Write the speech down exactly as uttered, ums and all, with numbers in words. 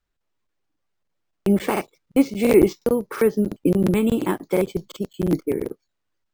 In fact, this view is still present in many outdated teaching materials.